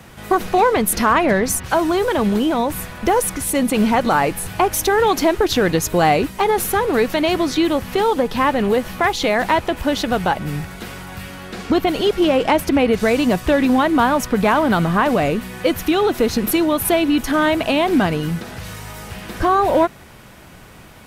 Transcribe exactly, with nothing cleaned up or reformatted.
performance tires, aluminum wheels, dusk-sensing headlights, external temperature display, and a sunroof enables you to fill the cabin with fresh air at the push of a button. With an E P A estimated rating of thirty-one miles per gallon on the highway, its fuel efficiency will save you time and money. Call or